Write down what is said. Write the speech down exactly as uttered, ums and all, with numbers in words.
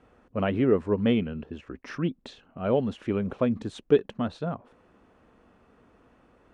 When I hear of Romain and his retreat, I almost feel inclined to spit myself.